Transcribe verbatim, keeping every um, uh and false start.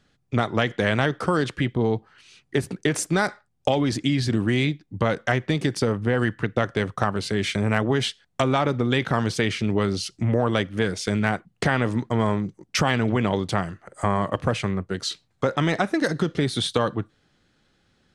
not like that. And I encourage people, it's it's not always easy to read, but I think it's a very productive conversation. And I wish a lot of the late conversation was more like this and not kind of um, trying to win all the time, uh, Oppression Olympics. But I mean, I think a good place to start would